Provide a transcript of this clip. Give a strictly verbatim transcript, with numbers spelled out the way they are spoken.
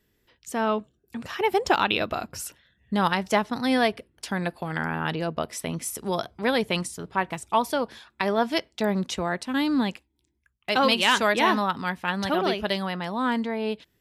So I'm kind of into audiobooks. No, I've definitely like turned a corner on audiobooks thanks – well, really thanks to the podcast. Also, I love it during chore time. Like it oh, makes yeah, chore time yeah. a lot more fun. Like totally. I'll be putting away my laundry.